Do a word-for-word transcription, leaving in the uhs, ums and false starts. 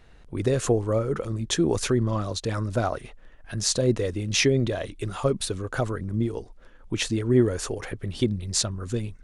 We therefore rode only two or three miles down the valley, and stayed there the ensuing day in hopes of recovering the mule, which the arriero thought had been hidden in some ravine.